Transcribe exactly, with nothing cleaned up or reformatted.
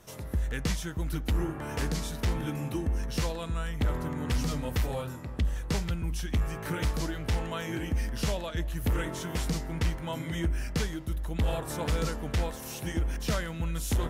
É disto que kom të pru, e disto të kom lëndu Inshallah na i herë të mund shme ma fal Kom menu që i di krejt kur jem kon ma i ri Inshallah e ki vrejt që vis nuk kom dit ma mirë Te ju du t'kom ardë sa here kom pas fështir Qa jo më nësot